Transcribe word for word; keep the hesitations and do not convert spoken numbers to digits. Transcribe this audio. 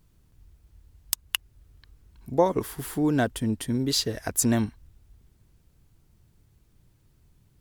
Ball fufuo na tuntum bi hyɛ atena mu.